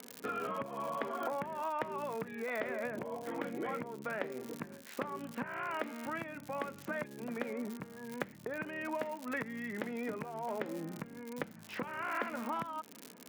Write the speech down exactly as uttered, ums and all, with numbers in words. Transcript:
Oh, yeah. One more thing. Sometimes friends forsake me. Enemy won't leave me alone. Trying hard